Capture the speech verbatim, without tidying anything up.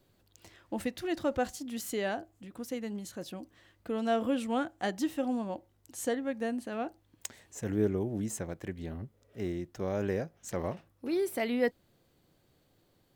On fait tous les trois partie du C A, du conseil d'administration, que l'on a rejoint à différents moments. Salut Bogdan, ça va ? Salut Hello, oui, ça va très bien. Et toi Léa, ça va ? Oui, salut.